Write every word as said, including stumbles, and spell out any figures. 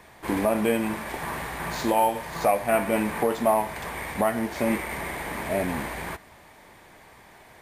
London, Slough, Southampton, Portsmouth, Brighton, and